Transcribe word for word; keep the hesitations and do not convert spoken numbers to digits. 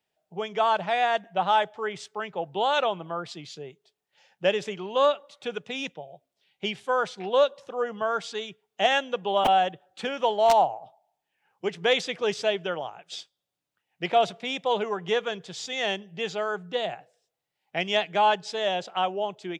when God had the high priest sprinkle blood on the mercy seat, that as He looked to the people, He first looked through mercy and the blood to the law, which basically saved their lives. Because people who were given to sin deserved death. And yet God says, I want to